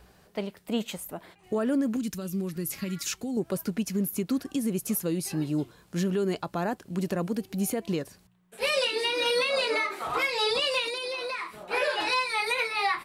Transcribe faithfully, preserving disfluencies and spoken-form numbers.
электричество. У Алены будет возможность ходить в школу, поступить в институт и завести свою семью. Вживленный аппарат будет работать пятьдесят лет.